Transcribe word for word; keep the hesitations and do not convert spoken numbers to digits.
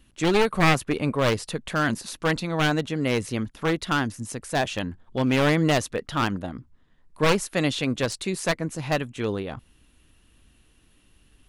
Julia Crosby and Grace took turns sprinting around the gymnasium three times in succession, while Miriam Nesbitt timed them, Grace finishing just two seconds ahead of Julia.